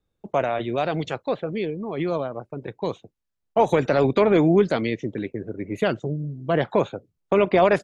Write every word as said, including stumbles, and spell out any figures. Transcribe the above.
para ayudar a muchas cosas, miren, ¿no? Ayuda a bastantes cosas. Ojo, el traductor de Google también es inteligencia artificial, son varias cosas. Solo que ahora